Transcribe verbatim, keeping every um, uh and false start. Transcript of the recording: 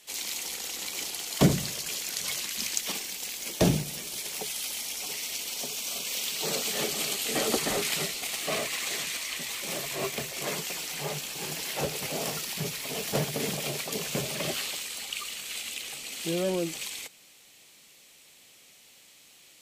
여러분